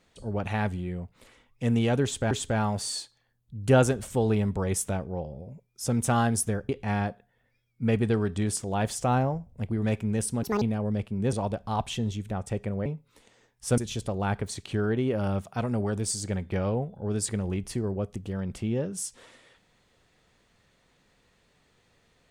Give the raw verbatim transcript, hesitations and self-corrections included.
or what have you, and the other spouse doesn't fully embrace that role. Sometimes they're at maybe the reduced lifestyle, like we were making this much money, now we're making this, all the options you've now taken away. Sometimes it's just a lack of security of, I don't know where this is going to go or where this is going to lead to or what the guarantee is.